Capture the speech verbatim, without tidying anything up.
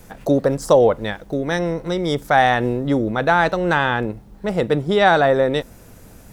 กูเป็นโสดเนี่ยกูแม่งไม่มีแฟนอยู่มาได้ต้องนานไม่เห็นเป็นเหี้ยอะไรเลยเนี่ย